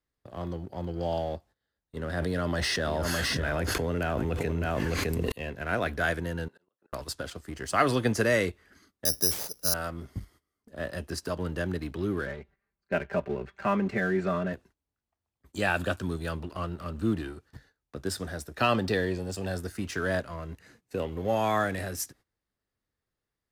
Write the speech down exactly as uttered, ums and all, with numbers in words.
on the on the wall, you know, having it on my shelf. On my shelf. And I like pulling it out and looking it out and looking, and, and I like diving in and all the special features. So I was looking today at this um, at this Double Indemnity Blu-ray. Got a couple of commentaries on it. Yeah, I've got the movie on on on Vudu, but this one has the commentaries, and this one has the featurette on film noir, and it has